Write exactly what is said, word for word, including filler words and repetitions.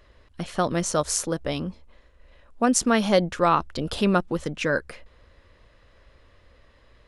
I felt myself slipping. Once my head dropped and came up with a jerk.